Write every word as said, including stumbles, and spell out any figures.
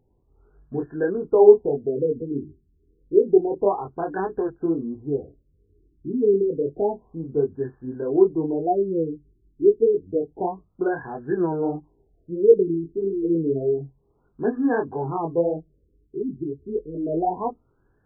Moslemitɔwo sɔgbɔ ɖe gama. Wo dometɔ akpa gãtɔ tso Niger. Nuwɔna ɖeka si de dzesi le wo dome la nye woƒe dekɔ kple havilɔlɔ si woɖe ŋuti na wo nɔewo. Mehiã gɔ hã be wodze si ame la hafi